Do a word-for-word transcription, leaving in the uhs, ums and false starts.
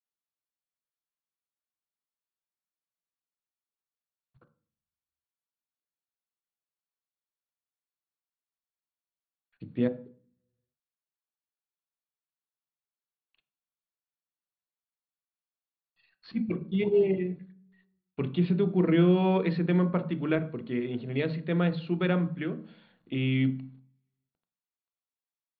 Si pier- Sí, ¿por qué, por qué se te ocurrió ese tema en particular? Porque ingeniería de sistemas es súper amplio y